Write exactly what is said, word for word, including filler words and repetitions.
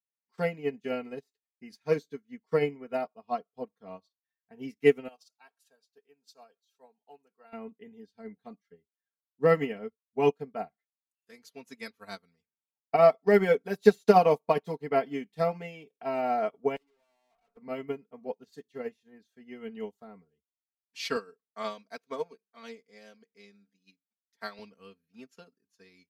Ukrainian journalist. He's host of Ukraine Without the Hype podcast, and he's given us access to insights from on the ground in his home country. Romeo, welcome back. Thanks once again for having me. Uh, Romeo, let's just start off by talking about you. Tell me uh, where you are at the moment and what the situation is for you and your family. Sure. Um, at the moment, I am in the town of Vinnytsia. It's a